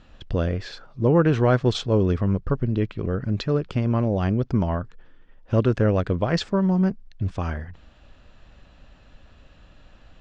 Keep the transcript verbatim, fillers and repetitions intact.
place, lowered his rifle slowly from the perpendicular until it came on a line with the mark, held it there like a vise for a moment, and fired.